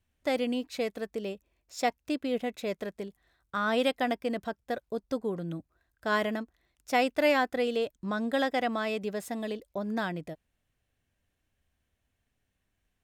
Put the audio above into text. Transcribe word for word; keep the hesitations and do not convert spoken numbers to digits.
പുഷ്കരണി ക്ഷേത്രത്തിലെ ശക്തിപീഠക്ഷേത്രത്തിൽ ആയിരക്കണക്കിന് ഭക്തർ ഒത്തുകൂടുന്നു, കാരണം ചൈത്രയാത്രയിലെ മംഗളകരമായ ദിവസങ്ങളിൽ ഒന്നാണിത്.